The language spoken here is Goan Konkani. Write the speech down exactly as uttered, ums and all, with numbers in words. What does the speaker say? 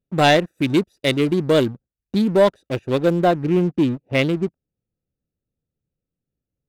भायर Philips LED bulb, Teabox ashwagandha green tea हें लेगीत